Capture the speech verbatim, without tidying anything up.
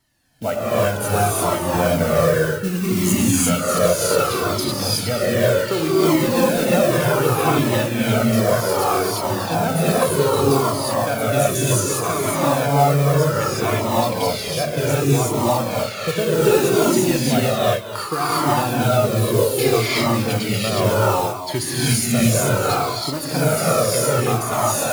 Like, that's left like winner. That stuff together. Yeah. So we need to do that. That is the long one. But then it does want to get like, like crap out of the to see that. So that's kind of